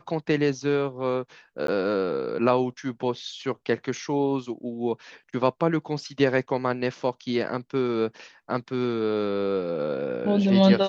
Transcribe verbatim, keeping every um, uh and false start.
compter les heures euh, euh, là où tu bosses sur quelque chose ou tu vas pas le considérer comme un effort qui est un peu, un peu, euh, On je vais dire, demande.